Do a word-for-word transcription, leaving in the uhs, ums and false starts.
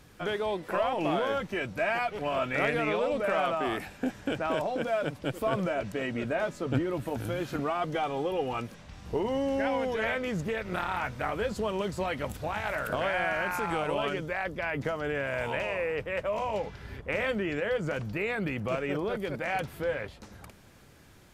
Big old crappie. Oh, look at that one, Andy. I got a little crappie. Now hold that, thumb that baby. That's a beautiful fish, and Rob got a little one. Ooh, Andy's getting hot. Now this one looks like a platter. Oh yeah, that's a good one. Look at that guy coming in. Oh. Hey, hey, oh, Andy, there's a dandy, buddy. Look at that fish.